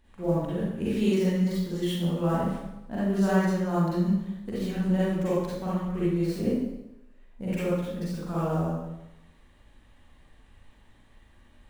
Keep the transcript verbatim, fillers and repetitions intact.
wonder, if he is in this position of life and resides in London, that you have never talked upon previously? Interrupted Mister Carlyle.